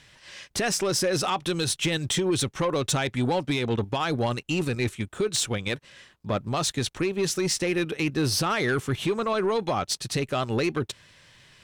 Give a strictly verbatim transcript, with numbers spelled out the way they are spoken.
Tesla says Optimus Gen two is a prototype. You won't be able to buy one even if you could swing it. But Musk has previously stated a desire for humanoid robots to take on labor.